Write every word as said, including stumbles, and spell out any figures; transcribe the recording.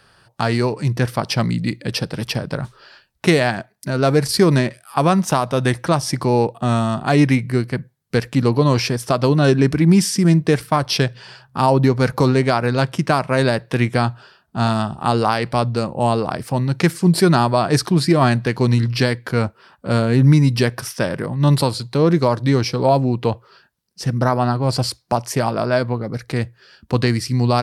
I O, interfaccia M I D I, eccetera, eccetera, che è la versione avanzata del classico uh, iRig, che per chi lo conosce è stata una delle primissime interfacce audio per collegare la chitarra elettrica uh, all'iPad o all'iPhone, che funzionava esclusivamente con il jack, uh, il mini jack stereo. Non so se te lo ricordi, io ce l'ho avuto, sembrava una cosa spaziale all'epoca perché potevi simulare